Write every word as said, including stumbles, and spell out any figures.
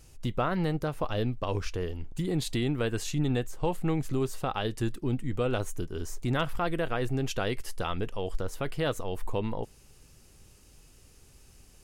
Die Bahn nennt da vor allem Baustellen. Die entstehen, weil das Schienennetz hoffnungslos veraltet und überlastet ist. Die Nachfrage der Reisenden steigt, damit auch das Verkehrsaufkommen auf